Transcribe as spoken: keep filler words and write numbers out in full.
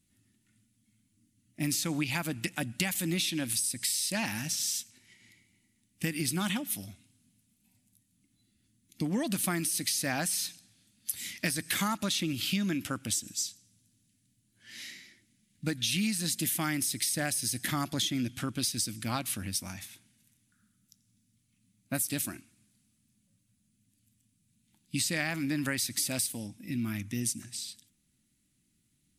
And so we have a, a definition of success that is not helpful. The world defines success as accomplishing human purposes. But Jesus defines success as accomplishing the purposes of God for his life. That's different. You say, I haven't been very successful in my business.